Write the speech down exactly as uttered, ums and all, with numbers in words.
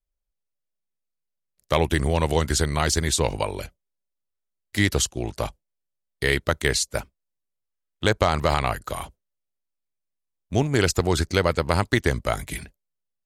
Talutin huonovointisen naiseni sohvalle. Kiitos, kulta. Eipä kestä. Lepään vähän aikaa. Mun mielestä voisit levätä vähän pitempäänkin.